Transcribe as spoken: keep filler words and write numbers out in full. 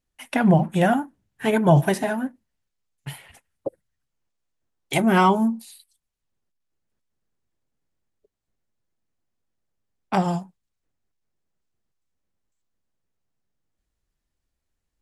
hai k một gì đó, hai k một hay sao á. Dạ mà không. Ờ.